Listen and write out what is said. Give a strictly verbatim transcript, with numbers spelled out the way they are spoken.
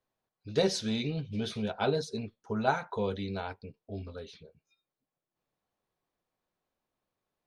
Deswegen müssen wir alles in Polarkoordinaten umrechnen.